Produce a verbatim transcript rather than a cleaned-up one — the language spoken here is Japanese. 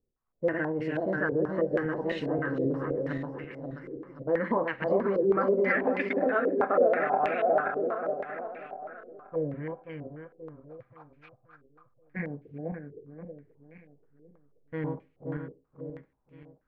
だからね、皆さん絶対じゃないしないなと思ってます。俺の方が初めに言いますね。うんうんうんうんうんうんうんうんうん